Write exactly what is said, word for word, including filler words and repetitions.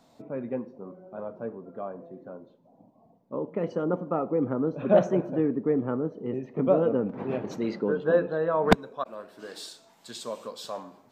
I played against them and I tabled the guy in two turns. Okay, so enough about Grimhammers. The best thing to do with the Grimhammers is to convert them. them. Yeah. It's these scores. They, they are in the pipeline for this, just so I've got some